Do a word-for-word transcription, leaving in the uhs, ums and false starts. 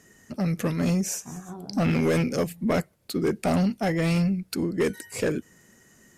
and promised, and went off back to the town again to get help.